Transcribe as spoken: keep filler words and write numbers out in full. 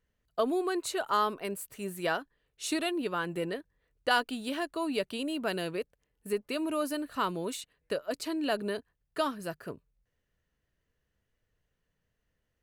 عموٗمَن چھِ عام اینستھیزیا شُرٮ۪ن یِوان دِنہٕ تاکہِ یہِ ہٮ۪کَو یقیٖنی بنٲوِتھ زِ تِم روزن خاموش تہٕ أچھن لگنہٕ کانٛہہ زخم۔